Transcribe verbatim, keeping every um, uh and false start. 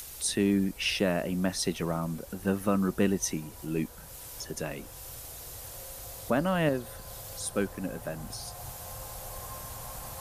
to share a message around the vulnerability loop today. When I have spoken at events,